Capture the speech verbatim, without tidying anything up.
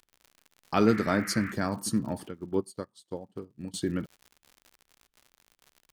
Alle dreizehn Kerzen auf der Geburtstagstorte muss sie mit